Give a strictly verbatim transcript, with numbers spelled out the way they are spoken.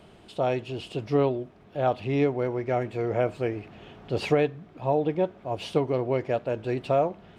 Stage is to drill out here where we're going to have the, the thread holding it. I've still got to work out that detail.